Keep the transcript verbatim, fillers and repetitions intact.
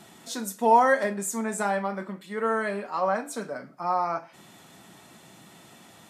Questions pour, and as soon as I'm on the computer, I'll answer them. Uh,